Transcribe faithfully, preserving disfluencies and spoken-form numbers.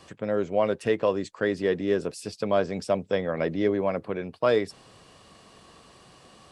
Entrepreneurs want to take all these crazy ideas of systemizing something or an idea we want to put in place